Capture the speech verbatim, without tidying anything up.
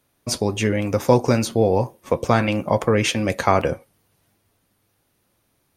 Responsible during the Falklands War for planning Operation Mikado.